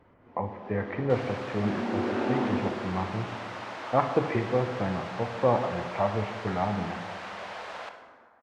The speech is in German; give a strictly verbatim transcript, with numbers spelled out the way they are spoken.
Auf der Kinderstation etwas Erträglicher zu machen, brachte Peter seiner Tochter eine Tafel Schokolade mit.